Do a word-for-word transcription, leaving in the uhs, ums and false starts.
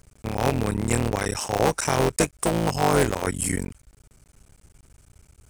我們認為可靠的公開來源